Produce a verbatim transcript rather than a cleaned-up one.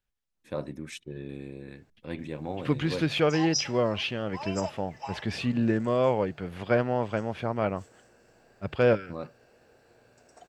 faire des douches euh, Il régulièrement faut et plus ouais. le surveiller, tu vois, un chien avec les enfants. Parce que s'il les mord, ils peuvent vraiment, vraiment faire mal, hein. Après, euh, Ouais.